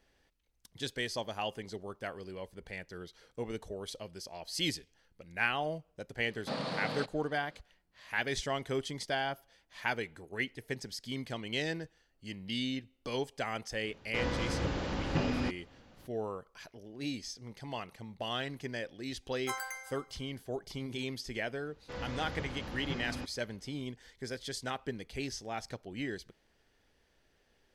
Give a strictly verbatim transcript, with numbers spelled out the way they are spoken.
just based off of how things have worked out really well for the Panthers over the course of this offseason. But now that the Panthers have their quarterback, have a strong coaching staff, have a great defensive scheme coming in, you need both Dante and Jason to be healthy for at least, I mean, come on, combined can they at least play thirteen, fourteen games together? I'm not going to get greedy and ask for seventeen because that's just not been the case the last couple years. But